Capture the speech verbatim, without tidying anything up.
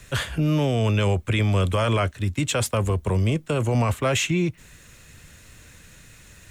Nu ne oprim doar la critici, asta vă promit. Vom afla și